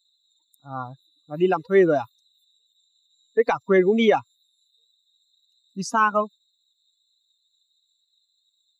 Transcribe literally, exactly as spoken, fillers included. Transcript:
À, là đi làm thuê rồi à? Thế cả Quyền cũng đi à? Đi xa không?